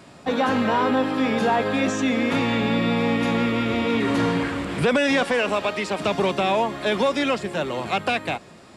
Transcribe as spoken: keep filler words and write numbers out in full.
Δεν με ενδιαφέρει αν θα πατήσει αυτά που ρωτάω. Εγώ δήλωση θέλω. Ατάκα.